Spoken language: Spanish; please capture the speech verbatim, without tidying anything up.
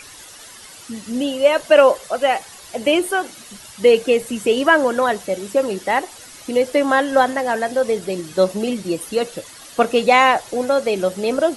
Ni idea, pero, o sea, de eso, de que si se iban o no al servicio militar, si no estoy mal, lo andan hablando desde el dos mil dieciocho, porque ya uno de los miembros